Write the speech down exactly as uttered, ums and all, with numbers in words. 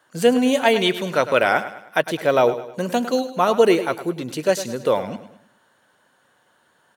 जोंनि आयनि फुंखाफोरा आथिखालाव नोंथांखौ माबोरै आखु दिन्थिगासिनो दं?